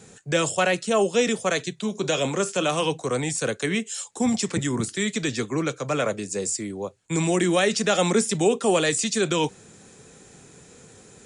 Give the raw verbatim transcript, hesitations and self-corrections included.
د خوراکي او غیر خوراکي توکو دغه مرسته له هغه کورنۍ سره کوي کوم چې په دې وروستیو کې د جګړو له کبله رابې ځای سوي وه. نوموړي وایي چې دغه مرستې به وکولای سي چې د دغه